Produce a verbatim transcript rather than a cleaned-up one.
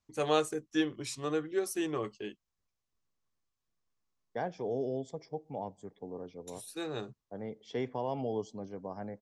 temas ettiğim ışınlanabiliyorsa yine okey. Gerçi o olsa çok mu absürt olur acaba? Düşünsene. Hani şey falan mı olursun acaba? Hani